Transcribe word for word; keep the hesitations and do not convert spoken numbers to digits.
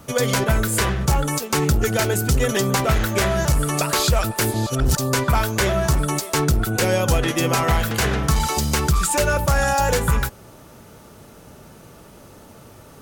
The way you dancing, you got me speaking in tongue. Back shot, banging. Yeah, your body dey my ranking. She said I fire the